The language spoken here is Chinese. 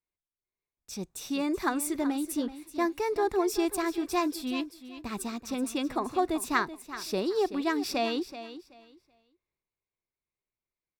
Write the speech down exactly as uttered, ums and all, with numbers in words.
这天堂似的美景让更多同学加入战局，大家争先恐后的抢，谁也不让谁。